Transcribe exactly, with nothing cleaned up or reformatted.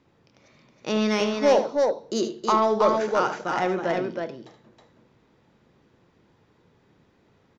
And I and hope, I hope it, it all works out for everybody. everybody.